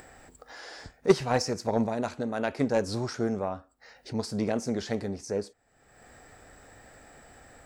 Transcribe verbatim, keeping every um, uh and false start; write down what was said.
Ich weiß jetzt, warum Weihnachten in meiner Kindheit so schön war. Ich musste die ganzen Geschenke nicht selbst